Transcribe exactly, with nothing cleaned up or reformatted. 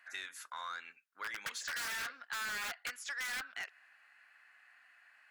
active on where you most Instagram, uh, Instagram.